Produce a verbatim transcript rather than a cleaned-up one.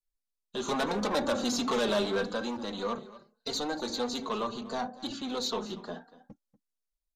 El fundamento metafísico de la libertad interior es una cuestión psicológica y filosófica.